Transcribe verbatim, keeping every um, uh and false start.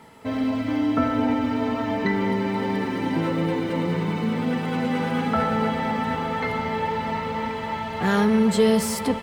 I'm just a